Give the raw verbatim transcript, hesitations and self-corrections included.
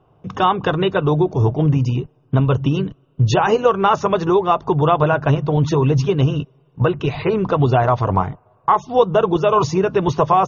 काम करने का लोगों को हुक्म दीजिए। नंबर तीन, जाहिल और ना समझ लोग आपको बुरा भला कहें तो उनसे उलझिए नहीं, बल्कि हिल्म का मुजाहरा फरमाएं। अफ़्व, दरगुजर और सीरत मुस्तफ़ा